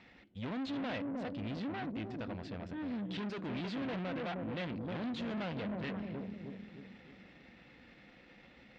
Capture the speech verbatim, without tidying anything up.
よんじゅうまんえん、さっきにじゅうまんえんって言ってたかもしれません。勤続にじゅうねんまでは年よんじゅうまんえんで、